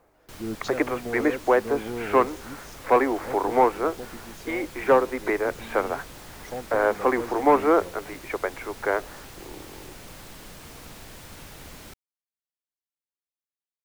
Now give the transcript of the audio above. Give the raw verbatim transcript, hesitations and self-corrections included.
Aquests dos primers poetes són Feliu Formosa i Jordi Pere Cerdà. Uh, Feliu Formosa, en fi, jo penso que